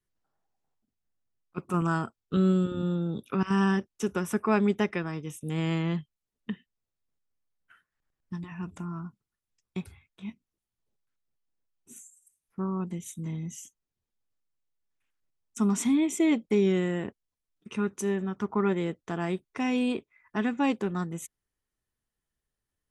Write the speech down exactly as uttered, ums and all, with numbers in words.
大人。うーん。わあ、ちょっとそこは見たくないですね。なるほど。え、げそうですね。その先生っていう共通のところで言ったら、一回アルバイトなんです